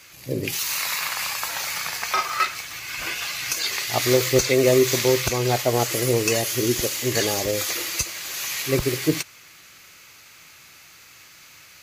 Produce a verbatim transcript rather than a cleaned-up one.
आप लोग सोचेंगे अभी तो बहुत महंगा टमाटर हो गया फिर भी चटनी बना रहे हैं, लेकिन कुछ